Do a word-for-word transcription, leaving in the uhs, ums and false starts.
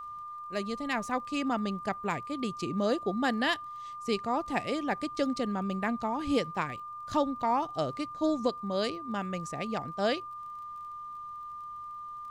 là như thế nào? Sau khi mà mình cập lại cái địa chỉ mới của mình á, thì có thể là cái chương trình mà mình đang có hiện tại không có ở cái khu vực mới mà mình sẽ dọn tới.